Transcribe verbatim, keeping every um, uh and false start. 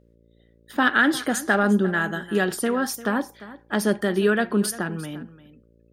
Fa anys que està abandonada i el seu estat es deteriora constantment.